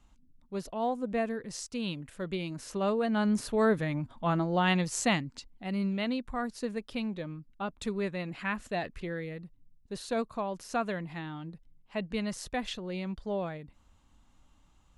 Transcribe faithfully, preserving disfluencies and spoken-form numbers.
was all the better esteemed for being slow and unswerving on a line of scent, and in many parts of the kingdom, up to within half that period, the so-called southern hound had been especially employed.